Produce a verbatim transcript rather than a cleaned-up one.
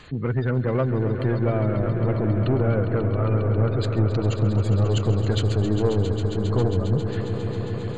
Precisamente hablando de lo que es la, la coyuntura, claro, la verdad es que estamos conmocionados con lo que ha sucedido en Córdoba, ¿no?